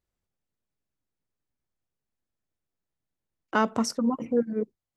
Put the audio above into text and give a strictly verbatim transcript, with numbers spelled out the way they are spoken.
Ah, parce que moi, je,